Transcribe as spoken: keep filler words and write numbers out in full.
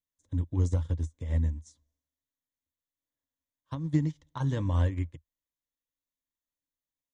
eine Ursache des Gähnens. Haben wir nicht alle mal gegähnt?